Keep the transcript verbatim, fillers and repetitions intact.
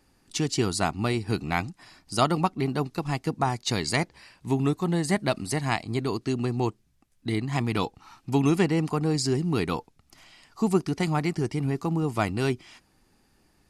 Trưa chiều giảm mây hửng nắng, gió đông bắc đến đông cấp hai, cấp ba, trời rét, vùng núi có nơi rét đậm rét hại, nhiệt độ từ mười một đến hai mươi độ, vùng núi về đêm có nơi dưới mười độ. Khu vực từ Thanh Hóa đến Thừa Thiên Huế có mưa vài nơi,